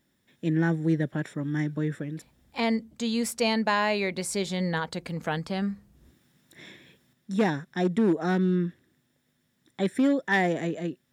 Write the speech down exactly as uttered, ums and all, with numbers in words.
in love with apart from my boyfriend. And do you stand by your decision not to confront him? Yeah, I do. Um, I feel I, I, I